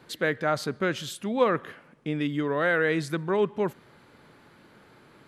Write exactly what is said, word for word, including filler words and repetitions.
expect asset purchase to work in the euro area is the broad portfolio